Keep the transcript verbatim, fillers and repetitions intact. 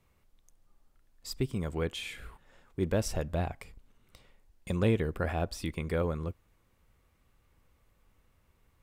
Speaking of which, we'd best head back. And later, perhaps you can go and look